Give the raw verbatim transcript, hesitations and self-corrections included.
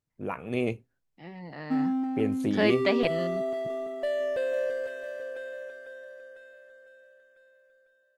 หลังนี่เออเออเปลี่ยนสีเคยแต่เห็น